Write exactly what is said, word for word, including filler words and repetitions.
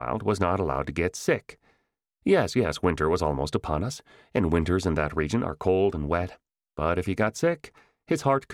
child was not allowed to get sick. Yes, yes, winter was almost upon us, and winters in that region are cold and wet. But if he got sick, his heart